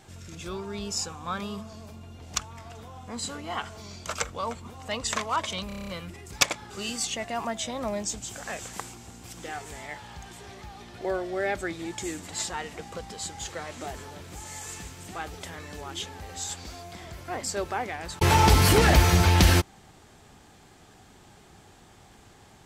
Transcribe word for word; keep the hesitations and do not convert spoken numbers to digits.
jewelry, some money. And so yeah, well, thanks for watching, and please check out my channel and subscribe down there, or wherever YouTube decided to put the subscribe button by the time you're watching this. Alright, so bye guys.